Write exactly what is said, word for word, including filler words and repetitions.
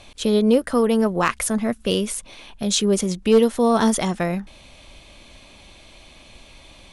She had a new coating of wax on her face, and she was as beautiful as ever.